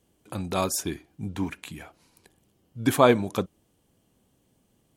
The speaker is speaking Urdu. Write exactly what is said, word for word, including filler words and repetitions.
انداز سے دور کیا۔ دفاع مقدس